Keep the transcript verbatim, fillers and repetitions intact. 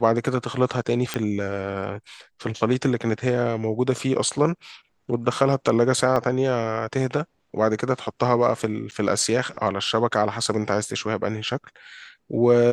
وبعد كده تخلطها تاني في ال- في الخليط اللي كانت هي موجودة فيه أصلا، وتدخلها التلاجة ساعة تانية تهدى. وبعد كده تحطها بقى في ال- في الأسياخ أو على الشبكة على حسب أنت عايز تشويها بأنهي شكل.